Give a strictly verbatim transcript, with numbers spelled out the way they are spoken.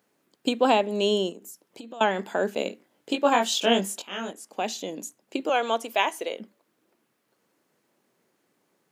People have needs. People are imperfect. People have strengths, talents, questions. People are multifaceted.